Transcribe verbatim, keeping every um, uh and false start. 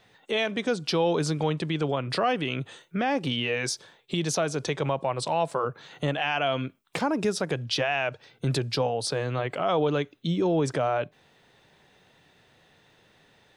And because Joel isn't going to be the one driving, Maggie is, he decides to take him up on his offer. And Adam kind of gives like a jab into Joel saying like, oh, well, like you always got